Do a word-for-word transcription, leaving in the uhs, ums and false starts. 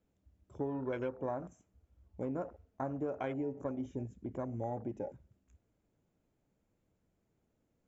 Cold weather plants, when not under ideal conditions, become more bitter.